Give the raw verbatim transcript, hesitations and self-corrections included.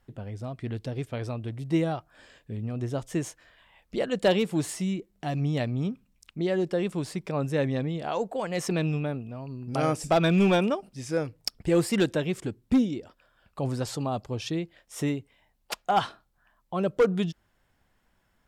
Et par exemple, il y a le tarif, par exemple, de l'U D A, l'Union des artistes. Puis il y a le tarif aussi ami-ami. Mais il y a le tarif aussi quand on dit ami-ami. Ah, au quoi on est, c'est même nous-mêmes, non? Non, ben, c'est pas même nous-mêmes, non? C'est ça. Puis il y a aussi le tarif le pire qu'on vous a sûrement approché. C'est, ah, on n'a pas de budget.